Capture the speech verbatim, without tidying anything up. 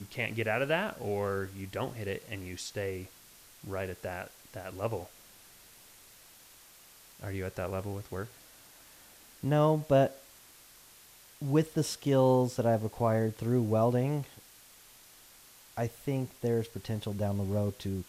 you can't get out of that, or you don't hit it and you stay right at that, that level. Are you at that level with work? No, but with the skills that I've acquired through welding, I think there's potential down the road to